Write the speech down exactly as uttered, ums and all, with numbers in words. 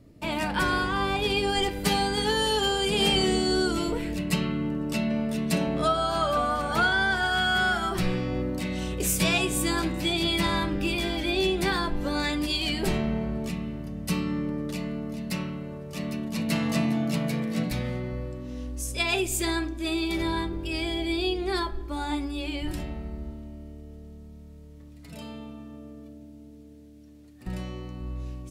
Something, I'm giving up on you.